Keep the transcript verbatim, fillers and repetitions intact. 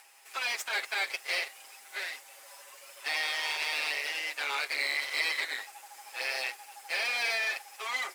To jest tak, tak. E, e, e, tak, e, e, e,